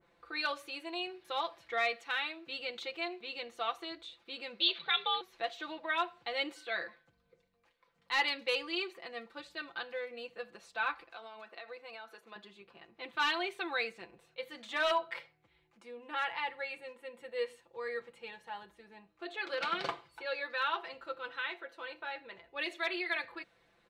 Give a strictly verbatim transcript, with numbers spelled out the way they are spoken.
Creole seasoning, salt, dried thyme, vegan chicken, vegan sausage, vegan beef crumbles, vegetable broth, and then stir. Add in bay leaves and then push them underneath of the stock along with everything else as much as you can. And finally, some raisins. It's a joke. Do not add raisins into this or your potato salad, Susan. Put your lid on, seal your valve, and cook on high for twenty-five minutes. When it's ready, you're gonna quick